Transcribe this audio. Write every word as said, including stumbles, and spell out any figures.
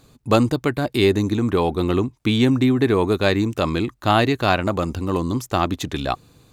ബന്ധപ്പെട്ട ഏതെങ്കിലും രോഗങ്ങളും പിഎംഡിയുടെ രോഗകാരിയും തമ്മിൽ കാര്യകാരണ ബന്ധങ്ങളൊന്നും സ്ഥാപിച്ചിട്ടില്ല.